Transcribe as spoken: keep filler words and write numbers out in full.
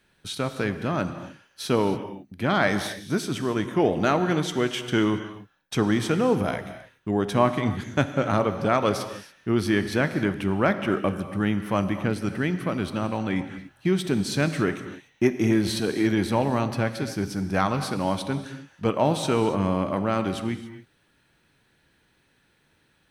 stuff they've done. So, guys, this is really cool. Now we're going to switch to Teresa Novak, who we're talking out of Dallas, who is the executive director of the Dream Fund, because the Dream Fund is not only Houston-centric, it is uh, it is all around Texas. It's in Dallas and Austin, but also uh, around as we